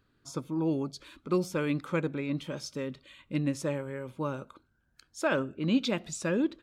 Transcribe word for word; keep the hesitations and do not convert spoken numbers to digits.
of Lords, but also incredibly interested in this area of work. So, in each episode,